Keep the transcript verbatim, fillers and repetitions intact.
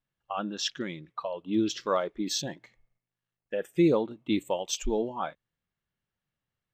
on the screen called Used for I P Sync. That field defaults to a Y.